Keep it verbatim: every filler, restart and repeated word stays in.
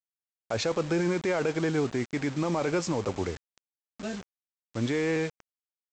अशा पद्धतीने ते अडकलेले होते की तिथनं मार्गच नव्हता पुढे. म्हणजे